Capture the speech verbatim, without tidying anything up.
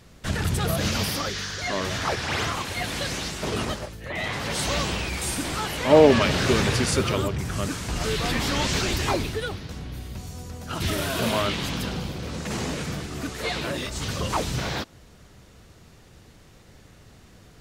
Oh my goodness, he's such a lucky cunt. Come on.